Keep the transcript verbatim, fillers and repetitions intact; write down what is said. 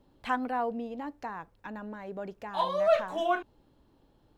ทางเรามีหน้ากากอนามัยบริการนะคะ